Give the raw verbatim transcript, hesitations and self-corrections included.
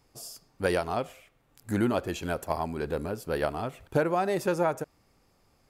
ve yanar. Gülün ateşine tahammül edemez ve yanar. Pervane ise zaten